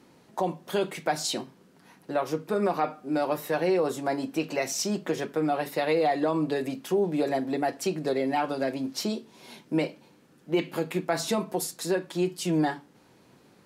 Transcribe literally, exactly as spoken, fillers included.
comme préoccupation. Alors je peux me, me référer aux humanités classiques, je peux me référer à l'homme de Vitruvio, l'emblématique de Leonardo da Vinci, mais des préoccupations pour ce qui est humain.